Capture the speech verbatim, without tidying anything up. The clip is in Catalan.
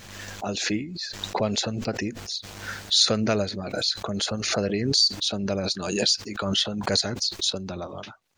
Els fills, quan són petits, són de les mares; quan són fadrins, són de les noies; i quan són casats, són de la dona.